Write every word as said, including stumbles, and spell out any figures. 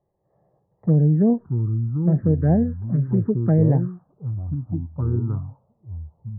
chorizo, maso dal, and seafood paella.